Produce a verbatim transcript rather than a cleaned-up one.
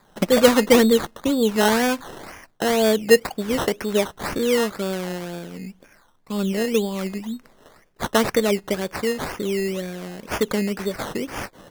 de garder un esprit ouvert, euh, de trouver cette ouverture euh, en elle ou en lui. Je pense que la littérature, c'est euh, c'est un exercice,